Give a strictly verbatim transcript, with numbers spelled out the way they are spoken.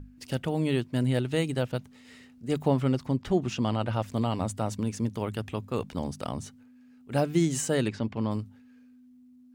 kartonger ut med en hel vägg därför att det kom från ett kontor som man hade haft någon annanstans men liksom inte orkat plocka upp någonstans. Och det här visar ju liksom på någon